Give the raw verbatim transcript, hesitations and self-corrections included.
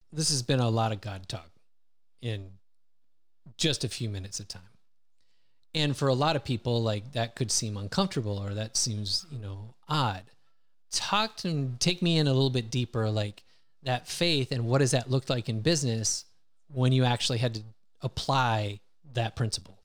this has been a lot of God talk in just a few minutes of time. And for a lot of people, like, that could seem uncomfortable, or that seems, you know, odd. Talk to take me in a little bit deeper, like that faith, and what does that look like in business when you actually had to apply that principle?